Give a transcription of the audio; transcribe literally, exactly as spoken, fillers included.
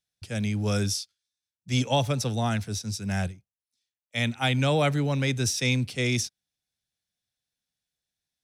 Kenny, was the offensive line for Cincinnati. And I know everyone made the same case.